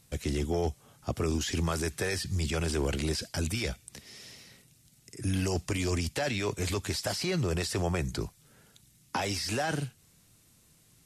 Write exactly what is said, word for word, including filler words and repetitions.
la que llegó a producir más de tres millones de barriles al día. Lo prioritario es lo que está haciendo en este momento: aislar